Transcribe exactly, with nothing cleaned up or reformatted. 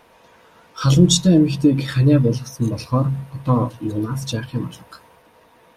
Халамжтай эмэгтэйг ханиа байлгасан болохоор одоо юунаас ч айх юм алга.